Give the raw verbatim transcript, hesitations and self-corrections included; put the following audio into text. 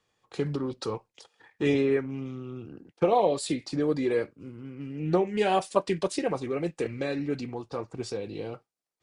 Che brutto. Ehm, però sì, ti devo dire, mm, non mi ha fatto impazzire, ma sicuramente è meglio di molte altre serie. Eh.